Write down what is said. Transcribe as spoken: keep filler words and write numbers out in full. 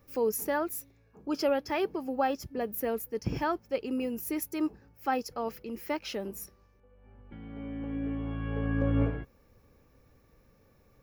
four cells, which are a type of white blood cells that help the immune system fight off infections.